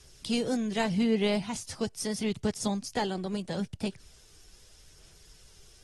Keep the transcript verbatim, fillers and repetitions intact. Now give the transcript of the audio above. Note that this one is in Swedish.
kan ju undra hur hästskötseln ser ut på ett sånt ställe om de inte har upptäckt